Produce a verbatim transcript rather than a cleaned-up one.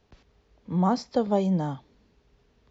маста война